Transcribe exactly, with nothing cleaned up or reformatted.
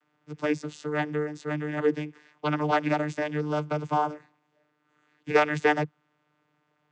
The place of surrender and surrendering everything. Well, number one, you gotta understand you're loved by the Father. You gotta understand that